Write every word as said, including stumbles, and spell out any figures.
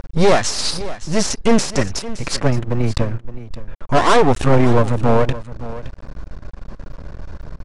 Yes, yes, this instant, exclaimed Benito, or I will throw you overboard.